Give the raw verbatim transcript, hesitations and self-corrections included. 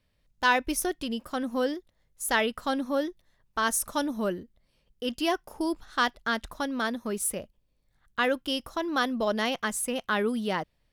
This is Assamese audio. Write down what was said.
তাৰপিছত তিনিখন হ'ল, চাৰিখন হ'ল, পাঁচখন হ'ল, এতিয়া খুব সাত আঠখন মান হৈছে আৰু কেইখনমান বনাই আছে আৰু ইয়াত